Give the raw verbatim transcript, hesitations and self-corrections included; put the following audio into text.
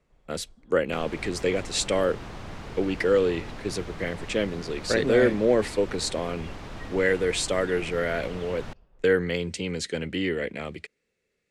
us right now because they got to start a week early because they're preparing for Champions League. So right, they're right. more focused on where their starters are at and what their main team is going to be right now because